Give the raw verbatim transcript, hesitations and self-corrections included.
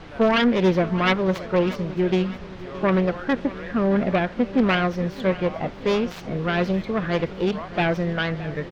Form, it is of marvelous grace and beauty, forming a perfect cone about fifty miles in circuit at base and rising to a height of eight thousand nine hundred